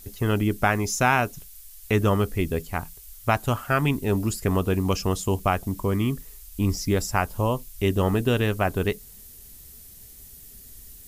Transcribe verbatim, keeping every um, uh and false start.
کناری بنی صدر ادامه پیدا کرد و تا همین امروز که ما داریم با شما صحبت میکنیم این سیاست ها ادامه داره و داره